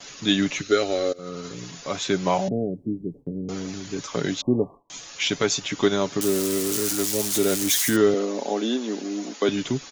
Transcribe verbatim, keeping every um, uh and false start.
des youtubeurs euh, assez marrants en plus d'être, euh, d'être utiles. Je sais pas si tu connais un peu le, le monde de la muscu euh, en ligne ou, ou pas du tout.